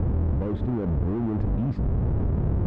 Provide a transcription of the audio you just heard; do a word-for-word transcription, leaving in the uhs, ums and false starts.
boasting a brilliant east